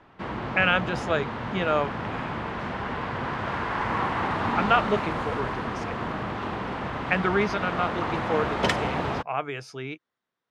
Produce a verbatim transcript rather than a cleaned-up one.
And I'm just like, you know, I'm not looking forward to this game. And the reason I'm not looking forward to this game is obviously